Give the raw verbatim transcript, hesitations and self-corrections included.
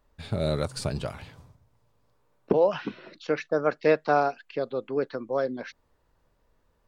Rreth kësaj ngjarje. Po, që është e vërteta, kjo do duhet të mbojmë me